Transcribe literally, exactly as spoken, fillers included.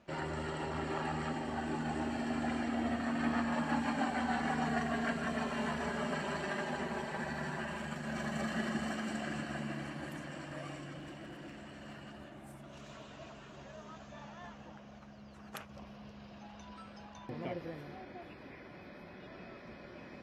நல்லா இருக்கிறேன்.